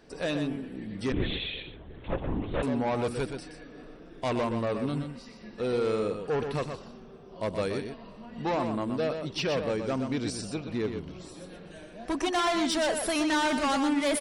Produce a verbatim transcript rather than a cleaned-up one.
en geniş toplumsal muhalefet alanlarının e, ortak adayı. Bu anlamda iki adaydan birisidir diyebiliriz. Bugün ayrıca Sayın Erdoğan'ın